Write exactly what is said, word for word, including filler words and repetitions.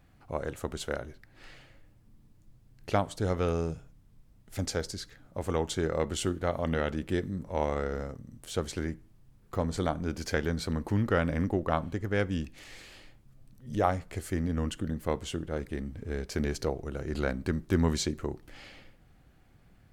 og alt for besværligt. Claus, det har været fantastisk at få lov til at besøge dig og nørde igennem, og øh, så er vi slet ikke kommet så langt ned i detaljerne, som man kunne gøre en anden god gang. Det kan være, at vi, jeg kan finde en undskyldning for at besøge dig igen øh, til næste år, eller et eller andet. Det, det må vi se på.